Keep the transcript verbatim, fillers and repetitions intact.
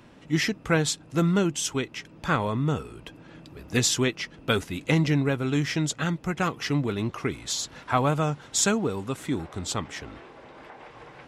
you should press the mode switch Power Mode. With this switch, both the engine revolutions and production will increase. However, so will the fuel consumption.